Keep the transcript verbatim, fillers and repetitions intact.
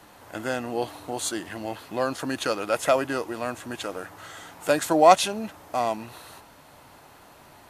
and then we'll we'll see, and we'll learn from each other. That's how we do it. We learn from each other. Thanks for watching. Um,